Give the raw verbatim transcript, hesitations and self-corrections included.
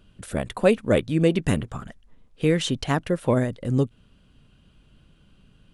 Fred, quite right, you may depend upon it. Here she tapped her forehead and looked